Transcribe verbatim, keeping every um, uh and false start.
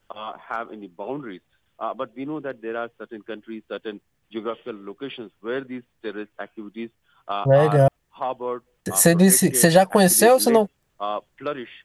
uh, have any boundaries. Uh, but we know that there are certain countries, certain geographical locations where these terrorist activities uh, are harbored. Você disse, você já conheceu ou você não? Uh, flourish